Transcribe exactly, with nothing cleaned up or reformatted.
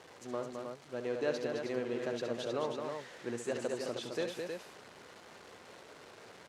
זמן, ואני יודע שאתם מגיעים עם מלכן שלום שלום ולשיח כדורסל שוטף